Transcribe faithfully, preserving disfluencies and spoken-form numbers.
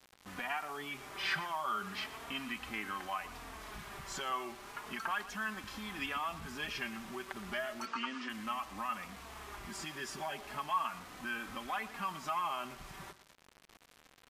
battery charge indicator light. So if I turn the key to the on position with the bat with the engine not running, you see this light come on. The, the light comes on